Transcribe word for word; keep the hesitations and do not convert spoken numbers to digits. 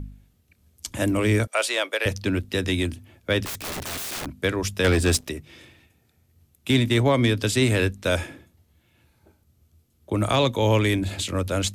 hän oli asiaan perehtynyt tietenkin perusteellisesti. Kiinnitin huomiota siihen, että kun alkoholin, sanotaan